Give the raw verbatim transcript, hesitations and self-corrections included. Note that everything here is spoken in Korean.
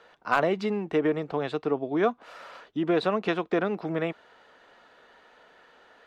안혜진 대변인 통해서 들어보고요. 이 부에서는 계속되는 국민의힘